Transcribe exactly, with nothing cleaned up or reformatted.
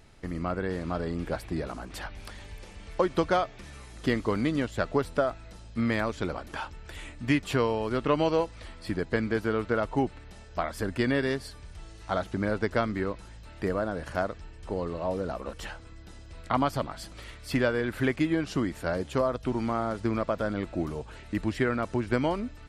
que mi madre, Made in Castilla-La Mancha. Hoy toca quien con niños se acuesta, meao se levanta. Dicho de otro modo, si dependes de los de la C U P para ser quien eres, a las primeras de cambio te van a dejar colgado de la brocha. A más a más, si la del flequillo en Suiza echó a Artur Mas de una pata en el culo y pusieron a Puigdemont,